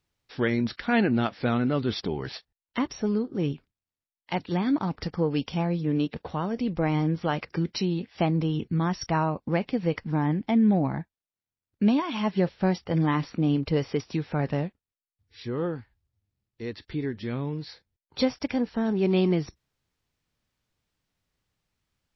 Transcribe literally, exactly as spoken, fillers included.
Frames kind of not found in other stores. Absolutely. At Lam Optical, we carry unique quality brands like Gucci, Fendi, Moscow, Reykjavik Run, and more. May I have your first and last name to assist you further? Sure. It's Peter Jones. Just to confirm, your name is...